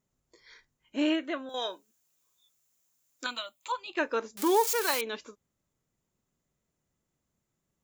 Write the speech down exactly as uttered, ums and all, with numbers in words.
えー、でも、なんだろう、とにかく私、同世代の人